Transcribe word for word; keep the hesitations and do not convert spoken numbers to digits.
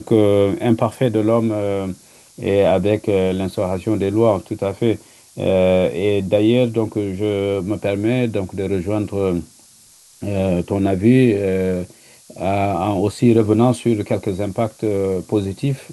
euh, imparfait de l'homme euh, et avec euh, l'instauration des lois, tout à fait. Euh, et d'ailleurs, donc, je me permets donc de rejoindre euh, ton avis euh, en aussi revenant sur quelques impacts euh, positifs